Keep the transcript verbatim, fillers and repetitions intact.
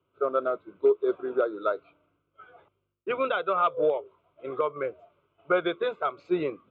three hundred naira to go everywhere you like. Even though I don't have work in government, but the things I'm seeing,